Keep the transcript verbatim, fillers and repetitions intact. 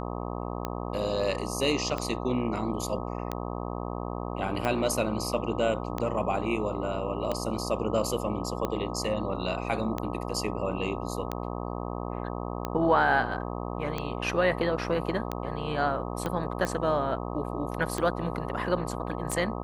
آه، ازاي الشخص يكون عنده صبر؟ يعني هل مثلا الصبر ده بتتدرب عليه، ولا ولا اصلا الصبر ده صفة من صفات الانسان، ولا حاجة ممكن تكتسبها، ولا ايه بالظبط؟ هو يعني شوية كده وشوية كده، يعني هي صفة مكتسبة وف- وفي نفس الوقت ممكن تبقى حاجة من صفات الإنسان.